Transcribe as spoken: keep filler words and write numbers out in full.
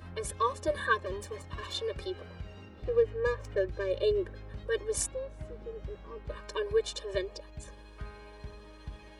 as often happens with passionate people. He was mastered by anger, but was still seeking an object on which to vent it.